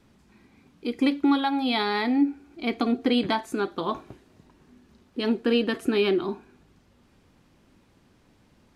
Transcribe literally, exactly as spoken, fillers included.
I-click mo lang yan, etong three dots na to. Yung three dots na yan, oh.